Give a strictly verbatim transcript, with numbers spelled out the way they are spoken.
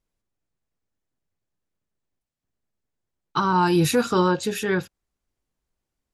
啊，也是和就是